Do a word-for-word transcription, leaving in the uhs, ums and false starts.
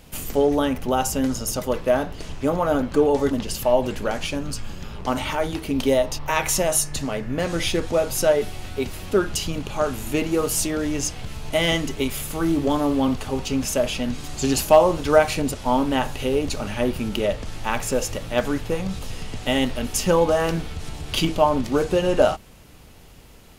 full-length lessons and stuff like that, you don't want to go over and just follow the directions on how you can get access to my membership website, a thirteen part video series, and a free one-on-one coaching session. So just follow the directions on that page on how you can get access to everything. And until then, keep on ripping it up.